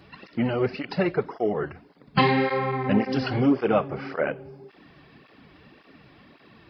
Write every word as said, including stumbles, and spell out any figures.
You know, if you take a chord and you just move it up a fret,